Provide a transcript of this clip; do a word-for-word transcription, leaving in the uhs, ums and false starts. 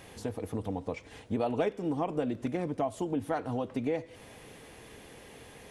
صيف ألفين وتمنتاشر. يبقى لغايه النهارده الاتجاه بتاع السوق بالفعل هو اتجاه